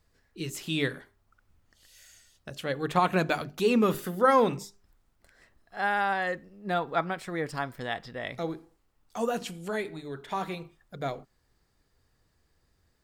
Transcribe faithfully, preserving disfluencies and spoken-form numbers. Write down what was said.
is here. That's right. We're talking about Game of Thrones. Uh, no, I'm not sure we have time for that today. Oh, we, oh, that's right. We were talking about